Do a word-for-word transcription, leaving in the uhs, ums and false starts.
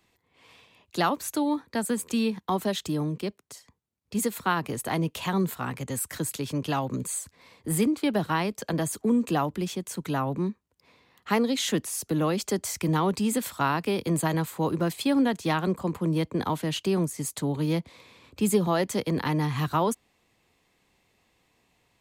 Glaubst du, dass es die Auferstehung gibt? Diese Frage ist eine Kernfrage des christlichen Glaubens. Sind wir bereit, an das Unglaubliche zu glauben? Heinrich Schütz beleuchtet genau diese Frage in seiner vor über vierhundert Jahren komponierten Auferstehungshistorie, die Sie heute in einer heraus